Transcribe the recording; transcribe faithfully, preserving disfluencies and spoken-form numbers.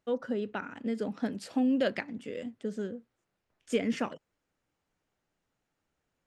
都可以把那种很冲的感觉就是减少。